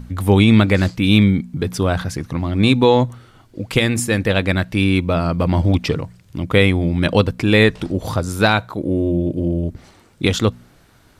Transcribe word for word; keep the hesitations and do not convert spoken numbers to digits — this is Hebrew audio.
גבוהים הגנתיים בצורה יחסית. כלומר, ניבו הוא כן סנטר הגנתי במהות שלו. אוקיי? הוא מאוד אתלט, הוא חזק, הוא, הוא, יש לו